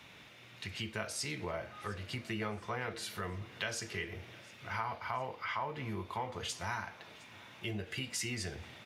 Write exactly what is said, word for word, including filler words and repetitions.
to keep that seed wet or to keep the young plants from desiccating. How, how, how do you accomplish that in the peak season?